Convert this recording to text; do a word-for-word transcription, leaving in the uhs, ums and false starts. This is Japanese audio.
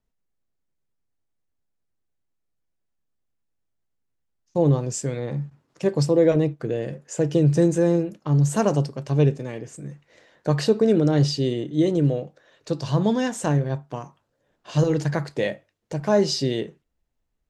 そうなんですよね。結構それがネックで、最近全然あのサラダとか食べれてないですね。学食にもないし、家にもちょっと葉物野菜はやっぱハードル高くて、高いし、